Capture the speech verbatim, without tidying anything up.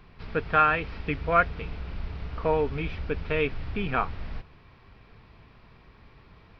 Batai Stiparti, Kol Mishpatei Fiha.